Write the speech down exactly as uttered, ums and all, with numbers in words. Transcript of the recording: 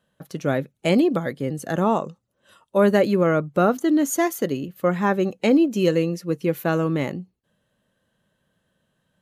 have to drive any bargains at all, or that you are above the necessity for having any dealings with your fellow men.